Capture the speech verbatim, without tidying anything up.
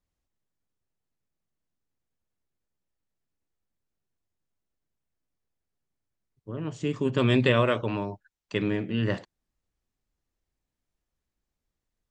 Bueno, sí, justamente ahora como que me, la